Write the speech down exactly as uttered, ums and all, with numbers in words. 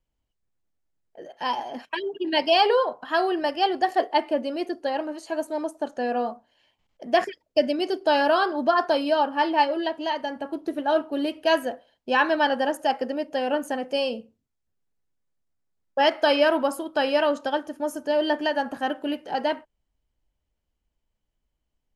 آه، حول مجاله حول مجاله دخل أكاديمية الطيران. مفيش حاجة اسمها ماستر طيران. دخل أكاديمية الطيران وبقى طيار. هل هيقول لك لا ده انت كنت في الأول كلية كذا؟ يا عم ما انا درست أكاديمية طيران سنتين، بقيت طيار وبسوق طيارة واشتغلت في مصر. يقول لك لا ده انت خريج كلية آداب.